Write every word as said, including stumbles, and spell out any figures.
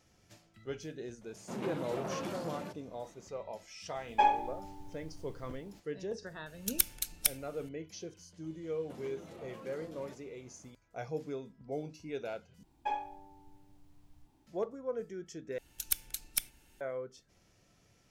Bridget is the C M O, Chief Marketing Officer of Shinola. Thanks for coming, Bridget. Thanks for having me. Another makeshift studio with a very noisy A C. I hope we we'll, won't hear that. What we want to do today about